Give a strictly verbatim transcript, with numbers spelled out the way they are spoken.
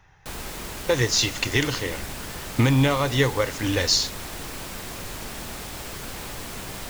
ad as-yefk di lxir, mennaɣ ad yagar fell-as.